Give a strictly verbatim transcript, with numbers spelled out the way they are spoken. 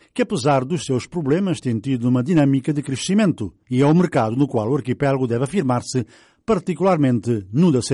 que apesar dos seus problemas tem tido uma dinâmica de crescimento e é um mercado no qual o arquipélago deve afirmar-se, particularmente no da